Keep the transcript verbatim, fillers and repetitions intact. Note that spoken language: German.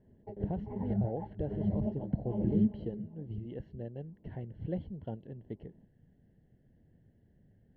Passen Sie auf, dass sich aus dem Problemchen, wie Sie es nennen, kein Flächenbrand entwickelt.